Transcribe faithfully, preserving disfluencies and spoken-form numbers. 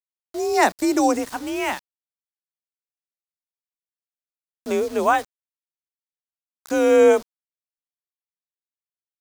เนี่ยพี่ดูสิครับเนี่ยหรือหรือว่าคือ